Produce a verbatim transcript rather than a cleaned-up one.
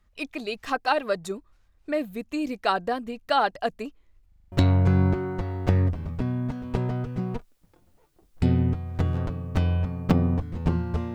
ਇੱਕ ਲੇਖਾਕਾਰ ਵਜੋਂ, ਮੈਂ ਵਿੱਤੀ ਰਿਕਾਰਡਾਂ ਦੀ ਘਾਟ ਅਤੇ